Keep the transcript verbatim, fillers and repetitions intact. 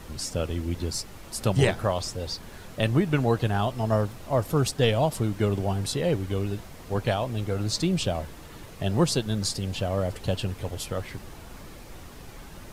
study. We just stumbled yeah. across this. And we'd been working out, and on our, our first day off, we would go to the Y M C A. We'd go to the work out and then go to the steam shower. And we're sitting in the steam shower after catching a couple structured